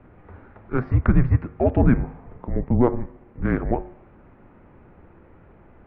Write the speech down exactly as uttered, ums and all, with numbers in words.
ainsi que des visites en tandem, comme on peut voir derrière moi.